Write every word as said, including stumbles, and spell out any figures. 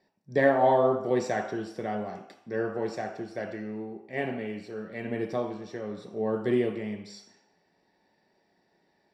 There are voice actors that I like. There are voice actors that do animes or animated television shows or video games.